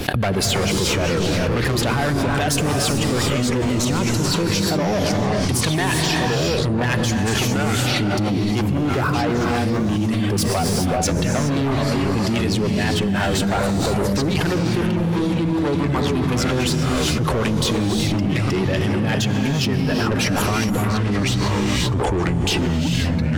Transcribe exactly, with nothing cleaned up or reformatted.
by the search strategy. When it comes to hiring, the best way to search for a candidate is not to search at all. It's to match. To match with Indeed. If you need to hire Indeed, this platform does. I'm telling you, Indeed is your matching and hiring platform with over three hundred fifty million global monthly visitors, according to Indeed data, and a matching engine that helps you find hires, according to Indeed.